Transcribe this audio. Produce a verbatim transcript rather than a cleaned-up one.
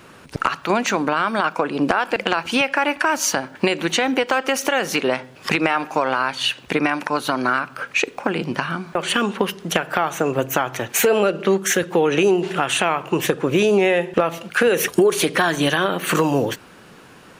Atunci umblam la colindate la fiecare casă. Ne duceam pe toate străzile. Primeam colaci, primeam cozonac și colindam. Așa am fost de acasă învățată. Să mă duc să colind așa cum se cuvine, la căs. Orice caz era frumos.